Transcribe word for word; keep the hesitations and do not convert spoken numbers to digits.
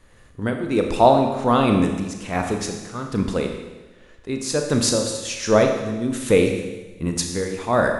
Remember the appalling crime that these Catholics had contemplated. They had set themselves to strike the new faith in its very heart.